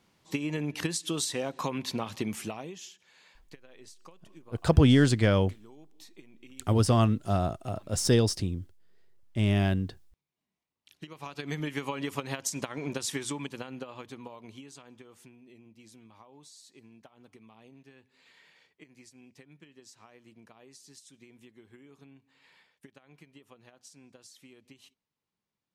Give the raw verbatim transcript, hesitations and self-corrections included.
denen Christus herkommt nach dem Fleisch. A couple years ago, I was on a, a sales team, and Lieber Vater im Himmel, wir wollen dir von Herzen danken, dass wir so miteinander heute Morgen hier sein dürfen, in diesem Haus, in deiner Gemeinde, in diesem Tempel des Heiligen Geistes, zu dem wir gehören. Wir danken dir von Herzen, dass wir dich